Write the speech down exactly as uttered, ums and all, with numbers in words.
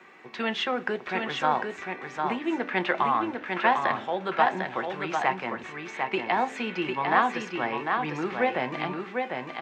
To ensure good print, ensure results. Good print results, leaving the printer leaving on, the printer press on, and hold the button, for, three the button for three seconds. The L C D the will L C D now display, will now remove, display ribbon, remove and ribbon